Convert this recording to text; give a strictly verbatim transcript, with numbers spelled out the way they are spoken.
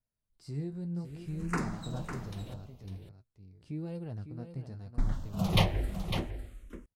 じゅうぶんのきゅうぐらいなくなってんじゃないかなっていう、きゅうわりぐらいなくなってんじゃないかなっていう